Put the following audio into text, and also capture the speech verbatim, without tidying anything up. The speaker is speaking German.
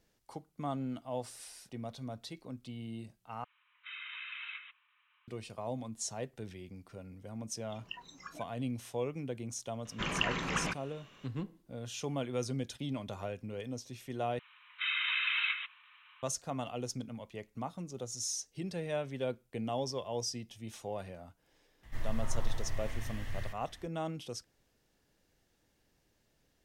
Guckt man auf die Mathematik und die Art, durch Raum und Zeit bewegen können. Wir haben uns ja vor einigen Folgen, da ging es damals um die Zeitkristalle, mhm. äh, schon mal über Symmetrien unterhalten. Du erinnerst dich vielleicht. Was kann man alles mit einem Objekt machen, sodass es hinterher wieder genauso aussieht wie vorher? Damals hatte ich das Beispiel von einem Quadrat genannt. Das